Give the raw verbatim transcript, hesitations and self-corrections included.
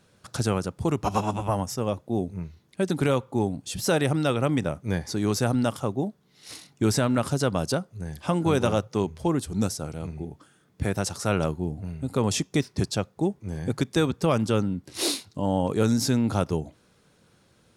가자마자 포를 바바바바바 써갖고 음. 하여튼 그래갖고 쉽사리 함락을 합니다. 네. 그래서 요새 함락하고 요새 함락하자마자 네. 항구에다가 항구. 또 포를 존나 쏴 그래갖고 음. 배 다 작살나고 음. 그러니까 뭐 쉽게 되찾고 네. 그때부터 완전 어, 연승 가도